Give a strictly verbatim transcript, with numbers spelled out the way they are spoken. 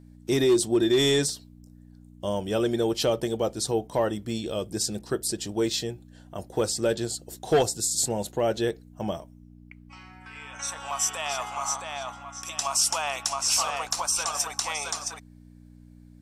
it is what it is. Um, y'all let me know what y'all think about this whole Cardi B, uh, this in the Crip situation. I'm Quest Legends. Of course, this is Slums Project. I'm out. Yeah, check my style, my style, peek my swag, my swag, Quest Legends to the game.